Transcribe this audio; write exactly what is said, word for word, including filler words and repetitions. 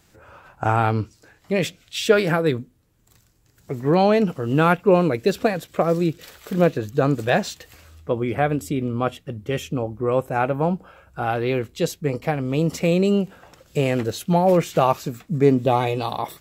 Um, I'm going to show you how they are growing or not growing. Like this plant's probably pretty much has done the best, but we haven't seen much additional growth out of them. Uh, they've just been kind of maintaining, and the smaller stalks have been dying off.